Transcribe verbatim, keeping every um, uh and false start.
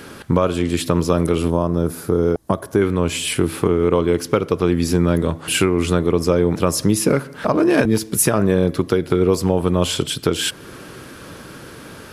bardziej gdzieś tam zaangażowany w aktywność, w roli eksperta telewizyjnego przy różnego rodzaju transmisjach, ale nie, niespecjalnie tutaj te rozmowy nasze, czy też